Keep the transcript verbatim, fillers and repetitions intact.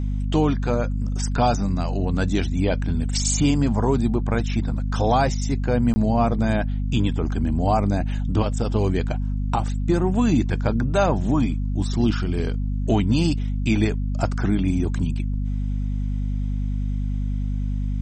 Только сказано о Надежде Яковлевне, всеми вроде бы прочитано. Классика мемуарная, и не только мемуарная, двадцатого века. А впервые-то когда вы услышали о ней или открыли ее книги?